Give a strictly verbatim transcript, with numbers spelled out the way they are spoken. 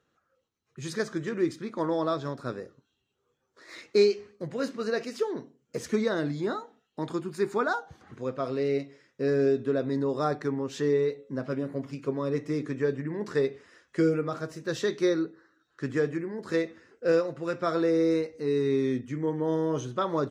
Jusqu'à ce que Dieu lui explique en long, en large et en travers. Et on pourrait se poser la question, est-ce qu'il y a un lien entre toutes ces fois-là? On pourrait parler euh, de la Ménorah que Moshe n'a pas bien compris comment elle était, que Dieu a dû lui montrer, que le Machatzit HaShekel, que Dieu a dû lui montrer. Euh, on pourrait parler euh, du moment, je sais pas moi,